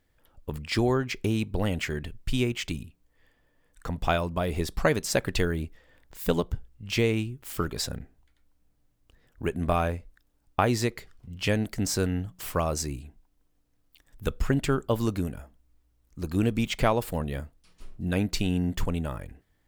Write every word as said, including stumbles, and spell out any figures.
of George A. Blanchard, P H D, compiled by his private secretary, Philip J. Ferguson. Written by Isaac Jenkinson Frazee. The Printer of Laguna, Laguna Beach, California, nineteen twenty-nine.